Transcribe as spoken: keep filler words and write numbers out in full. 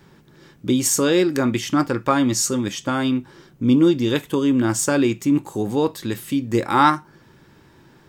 בישראל גם בשנת אלפיים עשרים ושתיים מינוי דירקטורים נעשה לעתים קרובות לפי דעה